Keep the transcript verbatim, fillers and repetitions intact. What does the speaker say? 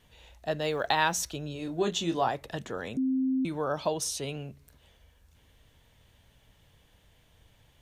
and they were asking you, would you like a drink? You were hosting